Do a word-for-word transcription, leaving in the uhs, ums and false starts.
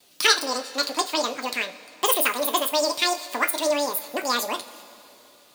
Current commuting meant complete freedom of your time. Business consulting is a business where you get paid for what's between your ears, not the hours you work.